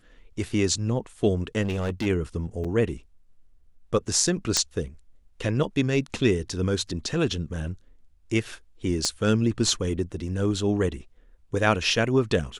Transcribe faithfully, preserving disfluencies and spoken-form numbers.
if he has not formed any idea of them already. But the simplest thing cannot be made clear to the most intelligent man if he is firmly persuaded that he knows already, without a shadow of doubt,